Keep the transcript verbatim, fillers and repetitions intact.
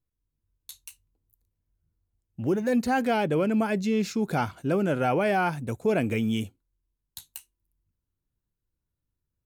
buɗaɗɗen taga da wani ma'ajiyar shuka launin rawaya da koren ganye.